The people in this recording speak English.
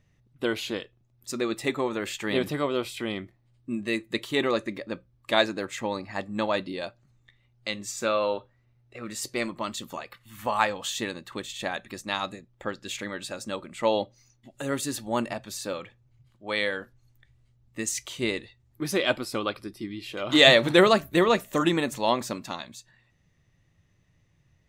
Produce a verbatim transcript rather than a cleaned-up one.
their shit. So they would take over their stream. They would take over their stream. The the kid or like the the guys that they're trolling had no idea, and so they would just spam a bunch of like vile shit in the Twitch chat because now the per- the streamer just has no control. There was this one episode where this kid. We say episode like it's a T V show. Yeah, yeah, but they were like they were like thirty minutes long sometimes.